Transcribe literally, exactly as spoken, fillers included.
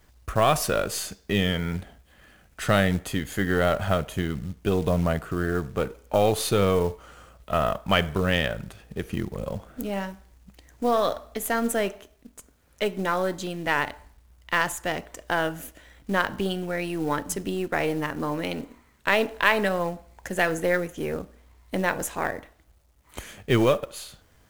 process in trying to figure out how to build on my career, but also uh, my brand, if you will. Yeah. Well, it sounds like acknowledging that aspect of not being where you want to be right in that moment. I I know because I was there with you, and that was hard. It was.